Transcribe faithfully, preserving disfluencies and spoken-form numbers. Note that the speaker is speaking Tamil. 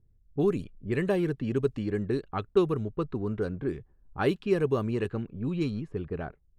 பூரி இரண்டாயிரத்து இருபத்து இரண்டு அக்டோபர் முப்பத்து ஒன்று அன்று ஐக்கிய அரபு அமீரகம் யுஏஇ செல்கிறார்.